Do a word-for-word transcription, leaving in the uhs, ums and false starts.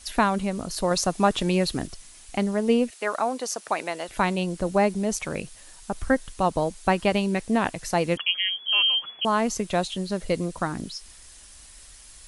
found him a source of much amusement, and relieved their own disappointment at finding the Weg mystery a pricked bubble by getting McNutt excited by suggestions of hidden crimes.